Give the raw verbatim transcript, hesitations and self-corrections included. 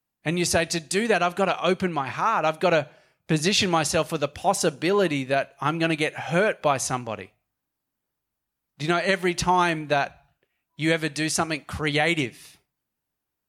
And you say, to do that, I've got to open my heart. I've got to position myself for the possibility that I'm going to get hurt by somebody. Do you know, every time that you ever do something creative,